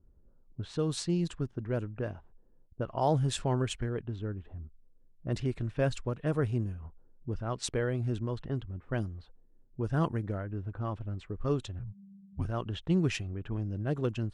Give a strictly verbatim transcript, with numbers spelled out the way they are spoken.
was so seized with the dread of death that all his former spirit deserted him, and he confessed whatever he knew, without sparing his most intimate friends, without regard to the confidence reposed in him, without distinguishing between the negligence